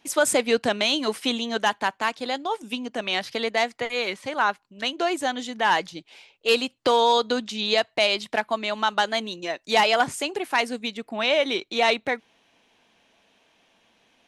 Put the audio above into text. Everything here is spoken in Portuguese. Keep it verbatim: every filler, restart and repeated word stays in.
Se você viu também, o filhinho da Tatá, que ele é novinho também, acho que ele deve ter, sei lá, nem dois anos de idade. Ele todo dia pede pra comer uma bananinha. E aí ela sempre faz o vídeo com ele, e aí pergunta